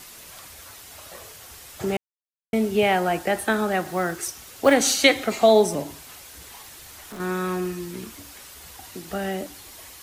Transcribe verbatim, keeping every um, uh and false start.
Man, yeah, like, that's not how that works. What a shit proposal. Um, but...